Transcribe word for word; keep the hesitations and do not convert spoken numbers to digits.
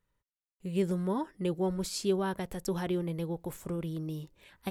Githumo nĩguo mũciĩ wa gatatũ harĩ ũnene gũkũ bũrũri-inĩ.